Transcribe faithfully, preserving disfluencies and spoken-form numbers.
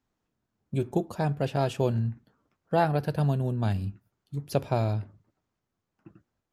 หยุดคุกคามประชาชน ร่างรัฐธรรมนูญใหม่ ยุบสภา